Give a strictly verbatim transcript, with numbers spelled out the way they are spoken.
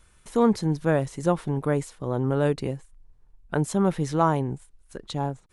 Thornton's verse is often graceful and melodious, and some of his lines, such as